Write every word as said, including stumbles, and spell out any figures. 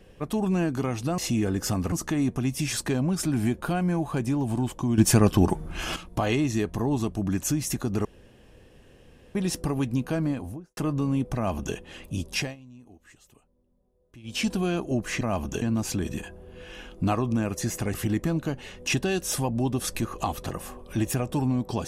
Литературное гражданство Александровская и политическая мысль веками уходила в русскую литературу. Поэзия, проза, публицистика становились проводниками выстраданной правды и чаяний общества, перечитывая общее правдное наследие. Народный артист Филипенко читает свободовских авторов, литературную классику.